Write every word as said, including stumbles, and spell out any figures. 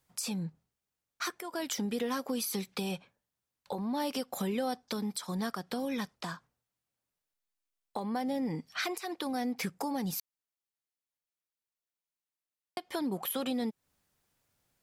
아침 학교 갈 준비를 하고 있을 때 엄마에게 걸려왔던 전화가 떠올랐다. 엄마는 한참 동안 듣고만 있었다. 반대편 목소리는